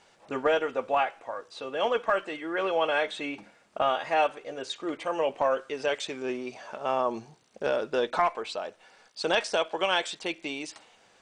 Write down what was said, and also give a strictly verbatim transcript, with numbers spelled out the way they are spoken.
the red or the black part. So the only part that you really want to actually uh, have in the screw terminal part is actually the, um, uh, the copper side. So next up, we're going to actually take these